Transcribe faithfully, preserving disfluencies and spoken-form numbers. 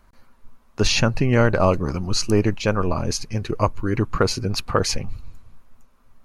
The shunting yard algorithm was later generalized into operator precedence parsing.